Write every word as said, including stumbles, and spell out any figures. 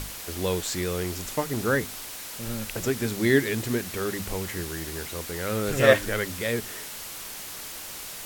There's low ceilings. It's fucking great. Mm-hmm. It's like this weird, intimate, dirty poetry reading or something. I don't know. That's yeah. how it's got a gay.